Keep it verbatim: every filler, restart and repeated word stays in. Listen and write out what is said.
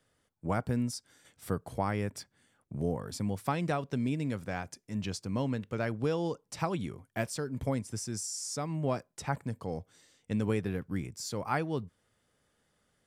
Weapons for quiet wars. And we'll find out the meaning of that in just a moment, but I will tell you at certain points, this is somewhat technical in the way that it reads. So I will